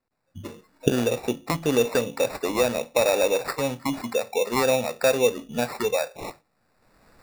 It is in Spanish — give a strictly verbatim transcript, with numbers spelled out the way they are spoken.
Los subtítulos en castellano para la versión física corrieron a cargo de Ignacio Valls.